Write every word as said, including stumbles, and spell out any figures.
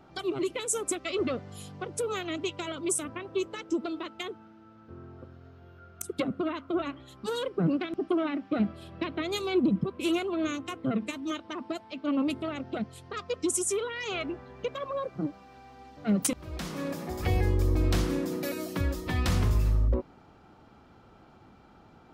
kembalikan saja ke Indo. Percuma nanti kalau misalkan kita ditempatkan sudah tua-tua, mengorbankan keluarga. Katanya Mendikbud ingin mengangkat harkat martabat ekonomi keluarga, tapi di sisi lain kita mengorbankan.